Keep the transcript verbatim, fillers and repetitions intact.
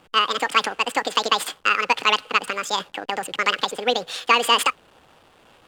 uh, in a talk title, but this talk is vaguely based uh, on a book that I read about this time last year called Build Awesome Command Line Applications in Ruby. So I was uh, stuck